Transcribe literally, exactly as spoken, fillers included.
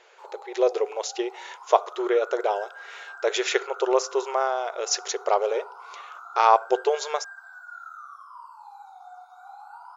takovýhle drobnosti, faktury a tak dále. Takže všechno tohle jsme si připravili a potom jsme